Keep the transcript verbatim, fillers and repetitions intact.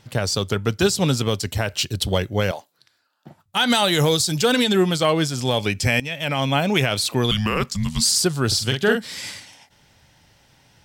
podcast out there, but this one is about to catch its white whale. I'm Al, your host, and joining me in the room as always is lovely Tanya, and online we have Squirrely Matt and the vociferous Victor.